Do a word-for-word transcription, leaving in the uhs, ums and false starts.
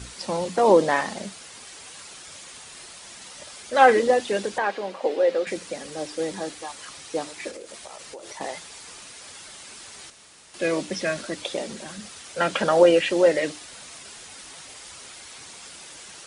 从豆奶，那人家觉得大众口味都是甜的，所以他加糖浆之类的吧，我猜。对，我不喜欢喝甜的，那可能我也是味蕾